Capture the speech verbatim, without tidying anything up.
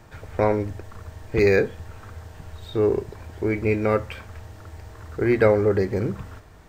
from here, so we need not re-download again.